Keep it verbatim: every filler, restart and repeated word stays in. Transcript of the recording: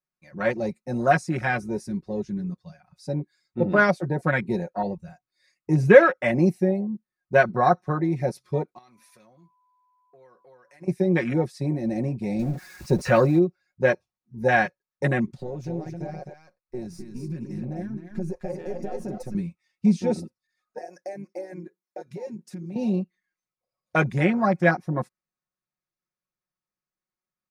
it, right? Like, unless he has this implosion in the playoffs. And the mm-hmm. playoffs are different. I get it, all of that. Is there anything that Brock Purdy has put on film or or anything that you have seen in any game to tell you that that an implosion like that is, is even in there? Because it, it doesn't to me. He's just and and and again, to me, a game like that from a